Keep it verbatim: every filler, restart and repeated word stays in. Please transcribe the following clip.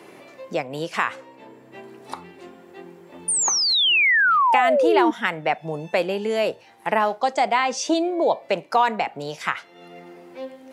อย่างนี้ค่ะการที่เราหั่นแบบหมุนไปเรื่อยๆเราก็จะได้ชิ้นบวบเป็นก้อนแบบนี้ค่ะ